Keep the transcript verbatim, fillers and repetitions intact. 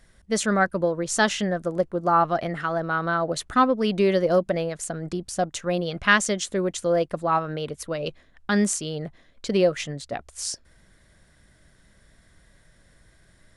This remarkable recession of the liquid lava in Halemaumau was probably due to the opening of some deep subterranean passage through which the lake of lava made its way, unseen, to the ocean's depths.